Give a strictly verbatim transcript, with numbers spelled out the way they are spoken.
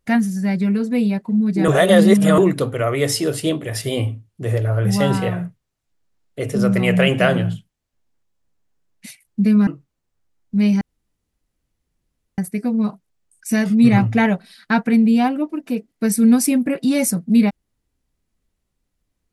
cansas, o sea, yo los veía como ya Los años de este muy, adulto, pero había sido siempre así, desde la wow, adolescencia. Este ya tenía no, treinta pero años. demasiado, me dejaste como, o sea, mira, Ujú. claro, aprendí algo porque pues uno siempre, y eso, mira,